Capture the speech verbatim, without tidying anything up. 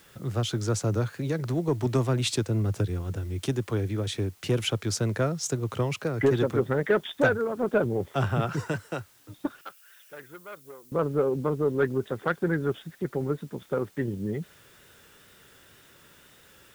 w waszych zasadach. Jak długo budowaliście ten materiał, Adamie? Kiedy pojawiła się pierwsza piosenka z tego krążka? A pierwsza kiedy piosenka? Cztery tak. lata temu. Aha. Także bardzo, bardzo, bardzo odległy czas. Faktem jest, że wszystkie pomysły powstały w pięć dni.